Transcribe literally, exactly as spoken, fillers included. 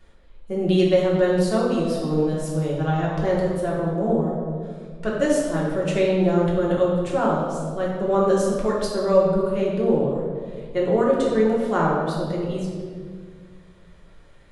Indeed, they have been so useful in this way that I have planted several more, but this time for chaining down to an oak trellis, like the one that supports the row of bouquet d'or, in order to bring the flowers within easy